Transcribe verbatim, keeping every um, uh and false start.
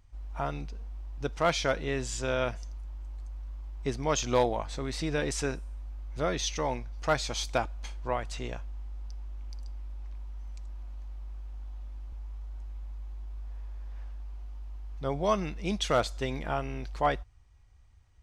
and the pressure is uh, is much lower. So we see that it's a very strong pressure step right here. Now, one interesting and quite